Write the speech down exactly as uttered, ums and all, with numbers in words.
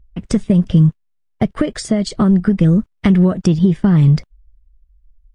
back to thinking. A quick search on Google, and what did he find?